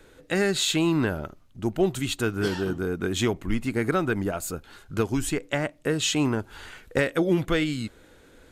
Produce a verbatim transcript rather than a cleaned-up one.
A China, do ponto de vista da geopolítica, a grande ameaça da Rússia é a China. É um país